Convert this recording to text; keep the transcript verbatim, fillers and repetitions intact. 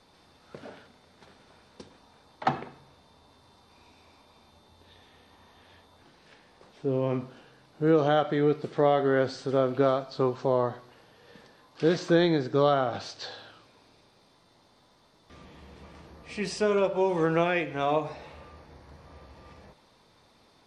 So I'm real happy with the progress that I've got so far. This thing is glassed. She's set up overnight now.